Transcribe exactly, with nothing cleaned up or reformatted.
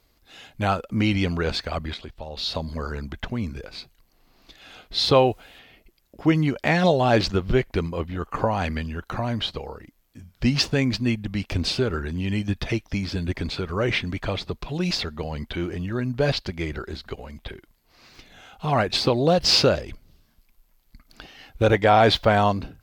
Now, medium risk obviously falls somewhere in between this. So when you analyze the victim of your crime in your crime story, these things need to be considered, and you need to take these into consideration because the police are going to, and your investigator is going to. All right, so let's say that a guy's found